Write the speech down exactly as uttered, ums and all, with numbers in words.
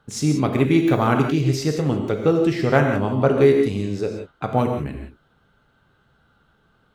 C مغربی command کی حیثیت منتقل تہٕ شُراہ نومبر گٔیہِ تِہنٛز اپوائنٹمنٹ۔